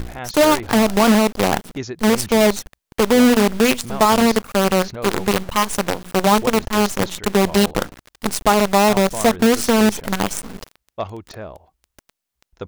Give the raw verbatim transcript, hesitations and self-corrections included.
Past Still, I had one hope left. Is it this was that when we would reach the bottom of the crater, Snow it would be impossible for want of a passage to go deeper, in spite of all the Sapnucins in Iceland. A hotel. The